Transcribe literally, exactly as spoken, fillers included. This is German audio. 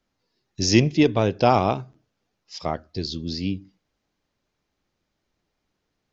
Sind wir bald da? fragte Susi.